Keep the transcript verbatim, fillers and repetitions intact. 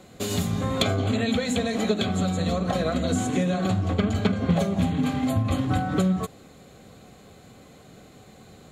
En el bass eléctrico tenemos al señor Gerardo Esqueda.